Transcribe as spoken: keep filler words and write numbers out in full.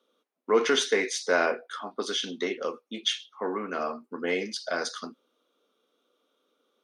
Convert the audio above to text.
Rocher states that composition date of each Purana remains as con-